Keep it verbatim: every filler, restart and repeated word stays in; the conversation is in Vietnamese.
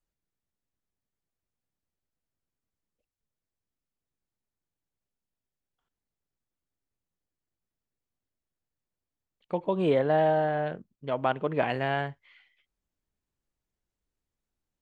có có nghĩa là nhóm bạn con gái là